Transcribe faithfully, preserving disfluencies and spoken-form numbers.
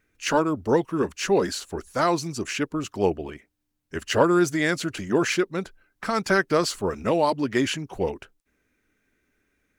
Charter broker of choice for thousands of shippers globally. If Charter is the answer to your shipment, contact us for a no-obligation quote.